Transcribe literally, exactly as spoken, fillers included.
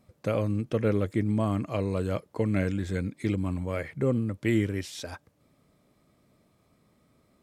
että on todellakin maan alla ja koneellisen ilmanvaihdon piirissä.